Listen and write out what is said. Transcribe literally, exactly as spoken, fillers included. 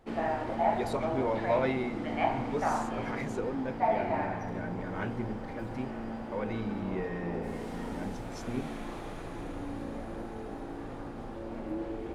يا صاحبي والله، بص انا عايز اقول لك يعني يعني انا عندي بنت خالتي حوالي آه، يعني ست سنين.